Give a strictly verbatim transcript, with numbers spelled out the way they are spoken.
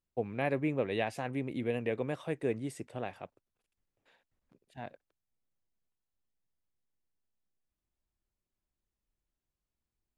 ผมน่าจะวิ่งแบบระยะสั้นวิ่งมาอีเวนต์อย่างเดียวก็ไม่ค่อยเกินยี่สิบเท่าไหร่ครับใช่